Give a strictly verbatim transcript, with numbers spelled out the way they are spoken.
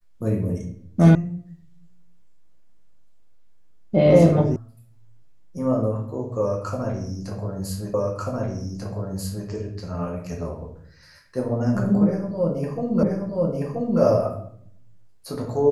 無理無理。うん。えー、も今の福岡はかなりいいところに住め、はかなりいいところに住めてるってのはあるけど、でもなんう、かこれほど日本が、これほど日本がちょっと